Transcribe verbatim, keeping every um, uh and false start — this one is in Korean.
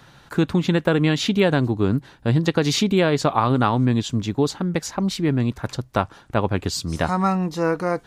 그 통신에 따르면 시리아 당국은 현재까지 시리아에서 구십구 명이 숨지고 삼백삼십여 명이 다쳤다라고 밝혔습니다. 사망자가